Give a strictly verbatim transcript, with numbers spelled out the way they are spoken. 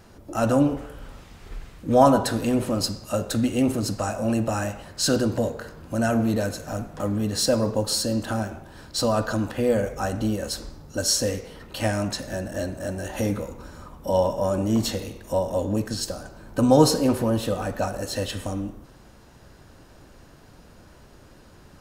I don't want to influence uh, to be influenced by only by certain book. When I read, I, I read several books at the same time. So I compare ideas. Let's say Kant and and, and Hegel, or, or Nietzsche, or, or Wittgenstein. The most influential I got is actually from